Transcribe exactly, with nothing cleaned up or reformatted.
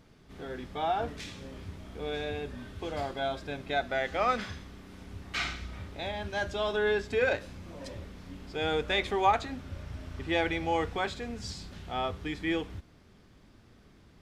thirty-five. Go ahead and put our valve stem cap back on. And that's all there is to it. So thanks for watching. If you have any more questions, uh, please feel